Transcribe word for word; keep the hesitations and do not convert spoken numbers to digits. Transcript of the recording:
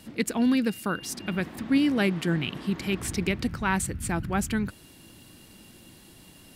It's only the first of a three-leg journey he takes to get to class at Southwestern